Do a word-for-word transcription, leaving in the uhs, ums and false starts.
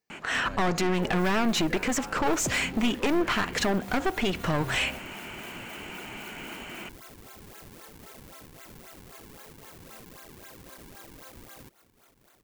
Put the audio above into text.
are doing around you, because of course the impact on other people